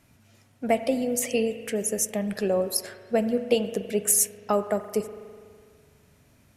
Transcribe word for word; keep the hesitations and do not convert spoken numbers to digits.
Better use heat-resistant gloves when you take the bricks out of the